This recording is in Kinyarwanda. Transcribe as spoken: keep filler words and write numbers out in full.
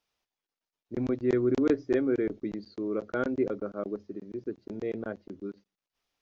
Ni mu gihe buri wese yemerewe kuyisura kandi agahabwa serivisi akeneye nta kiguzi.